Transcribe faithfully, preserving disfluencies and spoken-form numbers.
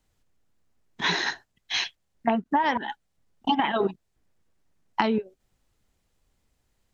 بحسها سهلة قوي. ايوه.